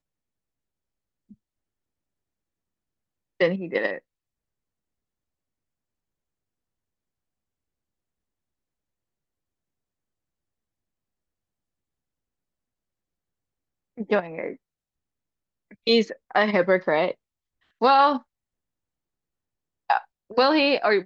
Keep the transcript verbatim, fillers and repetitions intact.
Then he did it. Doing it. He's a hypocrite. Well, uh, will he or